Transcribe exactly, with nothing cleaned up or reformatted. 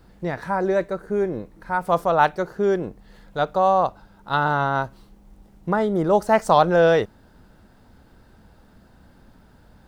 เนี่ยค่าเลือดก็ขึ้นค่าฟอสฟอรัสก็ขึ้นแล้วก็ไม่มีโรคแทรกซ้อนเลย